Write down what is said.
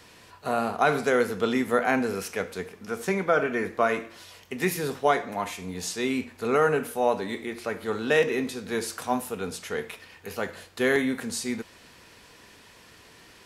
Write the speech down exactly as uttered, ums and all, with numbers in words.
Uh, I was there as a believer and as a skeptic. The thing about it is, by this is whitewashing, you see. The learned father, it's like you're led into this confidence trick. It's like, there you can see the